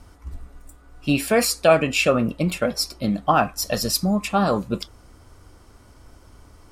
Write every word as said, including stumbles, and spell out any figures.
He first started showing interest in arts as a small child with